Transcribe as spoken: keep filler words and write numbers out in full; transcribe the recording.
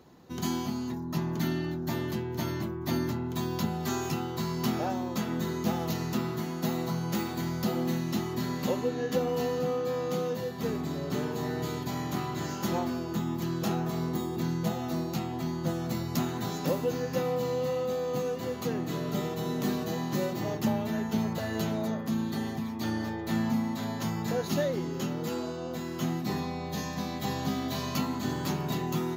Open the door, you can get Open the door, you can get There's no morning bell to say